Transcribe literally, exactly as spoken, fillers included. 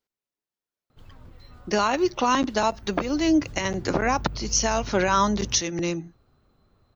The ivy climbed up the building and wrapped itself around the chimney.